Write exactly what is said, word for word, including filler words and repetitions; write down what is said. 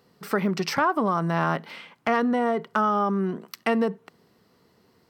for him to travel on that, and that um, and that